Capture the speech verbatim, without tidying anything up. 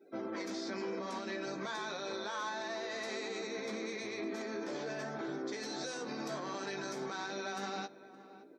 It's the morning of my life. Tis the morning of my life.